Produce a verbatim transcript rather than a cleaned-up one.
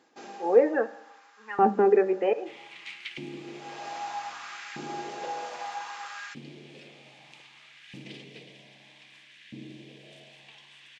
coisa em relação à gravidez?